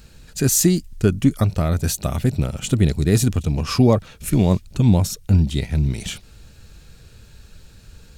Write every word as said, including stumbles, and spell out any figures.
Se sì, de du antare te stafet na, sta bine cu desi per te moshuar, fiuan te mas en jehen meer.